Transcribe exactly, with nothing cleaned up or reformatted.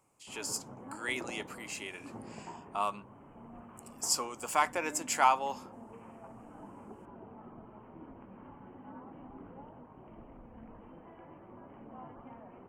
It's just greatly appreciated. Um, so the fact that it's a travel...